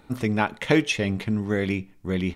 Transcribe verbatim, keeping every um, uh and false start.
something that coaching can really, really